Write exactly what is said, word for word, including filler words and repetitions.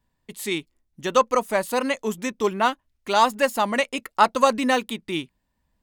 ਸੀ ਜਦੋਂ ਪ੍ਰੋਫੈਸਰ ਨੇ ਉਸ ਦੀ ਤੁਲਨਾ ਕਲਾਸ ਦੇ ਸਾਹਮਣੇ ਇੱਕ ਅੱਤਵਾਦੀ ਨਾਲ ਕੀਤੀ।